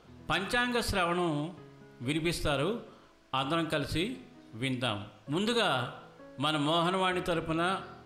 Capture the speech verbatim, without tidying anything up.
పంచాంగ శ్రవణం వినిపిస్తారు, అందరం కలిసి విందాం. ముందుగా మన మోహనవాణి తరపున